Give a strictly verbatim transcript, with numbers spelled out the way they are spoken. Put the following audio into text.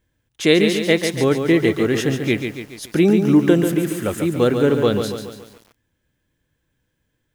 CherishX birthday decoration kit, spring gluten free fluffy burger buns